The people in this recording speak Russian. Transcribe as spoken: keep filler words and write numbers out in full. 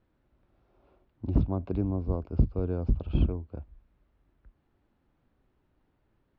не смотри назад история страшилка